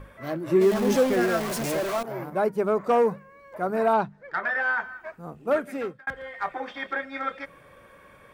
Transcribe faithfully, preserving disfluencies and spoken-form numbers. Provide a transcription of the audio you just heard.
Že nemůžou jít na ráno se sledovat. Dajte velkou. Kamera. Kamera. No, vlci. A pouštěj první vlky.